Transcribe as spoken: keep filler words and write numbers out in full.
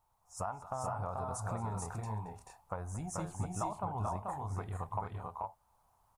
Sandra, Sandra hörte das Klingeln nicht, nicht, weil sie sich mit lauter Musik über ihre Kopfhörer